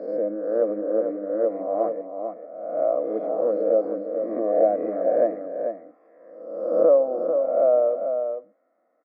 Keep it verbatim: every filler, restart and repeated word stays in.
in early, early, early morning, uh, which of course doesn't do anything. So, uh,